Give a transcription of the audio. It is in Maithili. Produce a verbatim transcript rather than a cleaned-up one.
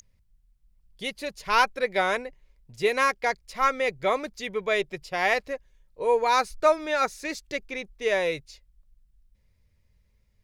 किछु छात्रगण जेना कक्षामे गम चिबबैत छथि ओ वास्तवमे अशिष्ट कृत्य अछि।